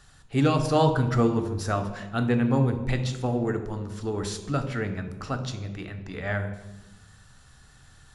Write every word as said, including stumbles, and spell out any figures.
He lost all control of himself, and in a moment pitched forward upon the floor, spluttering and clutching at the empty air.